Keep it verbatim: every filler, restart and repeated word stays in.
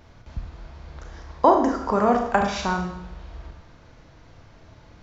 отдых курорт аршан